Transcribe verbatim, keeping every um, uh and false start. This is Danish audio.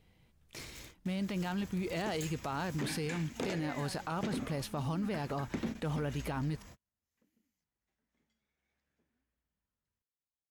Men Den Gamle By er ikke bare et museum. Den er også arbejdsplads for håndværkere, der holder de gamle